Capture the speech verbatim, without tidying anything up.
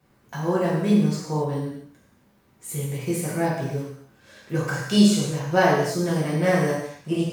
ahora menos joven. Se envejece rápido. Los casquillos, las balas, una granada,